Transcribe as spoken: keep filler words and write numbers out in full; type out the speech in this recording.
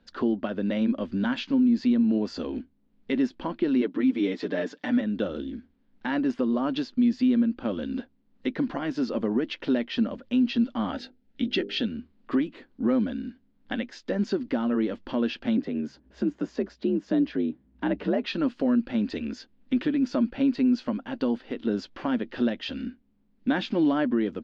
It's called by the name of National Museum Warsaw. It is popularly abbreviated as M N W and is the largest museum in Poland. It comprises of a rich collection of ancient art, Egyptian, Greek, Roman, an extensive gallery of Polish paintings since the sixteenth century, and a collection of foreign paintings, including some paintings from Adolf Hitler's private collection. National Library of the